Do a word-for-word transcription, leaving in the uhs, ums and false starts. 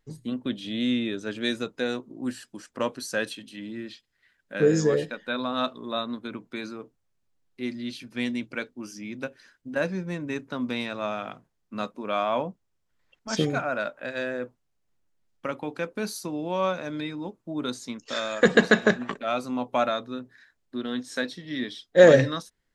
cinco dias, às vezes até os, os próprios sete dias. É, Pois eu acho é. que até lá, lá no Ver o Peso eles vendem pré-cozida. Deve vender também ela natural. Mas, Sim. cara, é, para qualquer pessoa é meio loucura, assim, tá cozinhando em casa uma parada durante sete dias. É. Imagina